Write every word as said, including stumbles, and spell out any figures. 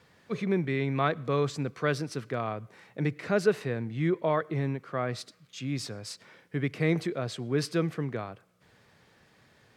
no human being might boast in the presence of God, and because of him you are in Christ Jesus, who became to us wisdom from God.